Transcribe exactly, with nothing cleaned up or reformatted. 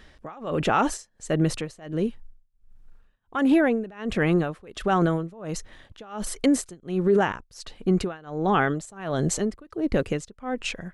"Bravo, Joss," said Mister Sedley. On hearing the bantering of which well-known voice, Joss instantly relapsed into an alarmed silence and quickly took his departure.